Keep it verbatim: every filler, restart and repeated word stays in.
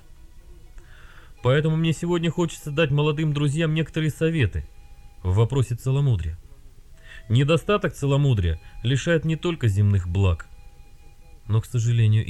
Поэтому мне сегодня хочется дать молодым друзьям некоторые советы в вопросе целомудрия. Недостаток целомудрия лишает не только земных благ, но, к сожалению,